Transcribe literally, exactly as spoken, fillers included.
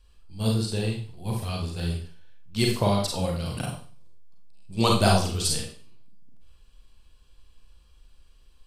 Mother's Day or Father's Day, gift cards are no no. one thousand percent.